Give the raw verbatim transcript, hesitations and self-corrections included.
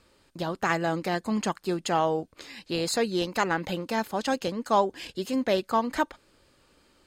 有大量嘅工作要做。而雖然格蘭平嘅火災警告已經被降級，